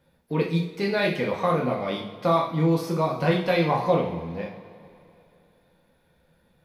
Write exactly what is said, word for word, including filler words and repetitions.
俺行ってないけど春菜が行った様子が大体わかるもんね。